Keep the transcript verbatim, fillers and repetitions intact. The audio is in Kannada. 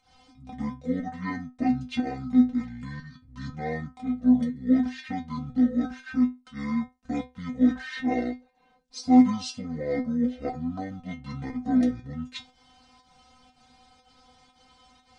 ಗ್ರೆಗೋರಿಯನ್ ಪಂಚಾಂಗದಲ್ಲಿ ದಿನಾಂಕಗಳು ವರ್ಷದಿಂದ ವರ್ಷಕ್ಕೆ ಪ್ರತಿ ವರ್ಷ ಸರಿಸುಮಾರು ಹನ್ನೊಂದು ದಿನಗಳ ಮುಂಚೆ